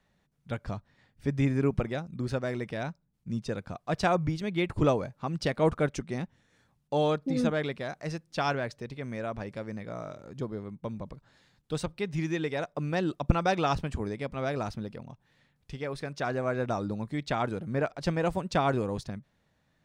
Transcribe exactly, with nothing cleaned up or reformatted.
रखा, फिर धीरे धीरे ऊपर गया, दूसरा बैग लेके आया, नीचे रखा। अच्छा अब बीच में गेट खुला हुआ है, हम चेकआउट कर चुके हैं और तीसरा बैग लेके आया। ऐसे चार बैग्स थे, ठीक है, मेरा, भाई का, विनय का, जो भी पम पापा का, तो सबके धीरे धीरे लेके आ रहा। अब मैं अपना बैग लास्ट में छोड़ दिया कि अपना बैग लास्ट में लेके आऊँगा, ठीक है, उसके अंदर चार्जर वार्जर डाल दूंगा क्योंकि चार्ज हो रहा है मेरा। अच्छा मेरा फ़ोन चार्ज हो रहा है उस टाइम,